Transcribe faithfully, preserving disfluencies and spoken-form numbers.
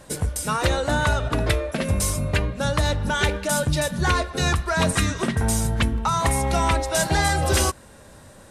Now your love, now let my cultured life depress you. I'll scorch the land to